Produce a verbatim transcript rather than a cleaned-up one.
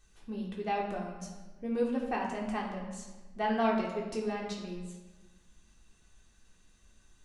Meat without bones. Remove the fat and tendons, then lard it with two anchovies.